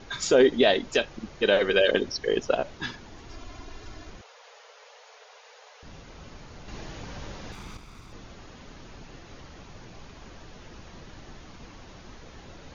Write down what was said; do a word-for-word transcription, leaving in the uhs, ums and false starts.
So yeah, you definitely get over there and experience that.